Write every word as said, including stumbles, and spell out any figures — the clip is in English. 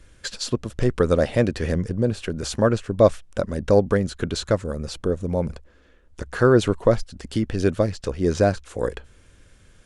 The slip of paper that I handed to him administered the smartest rebuff that my dull brains could discover on the spur of the moment. The cur is requested to keep his advice till he is asked for it.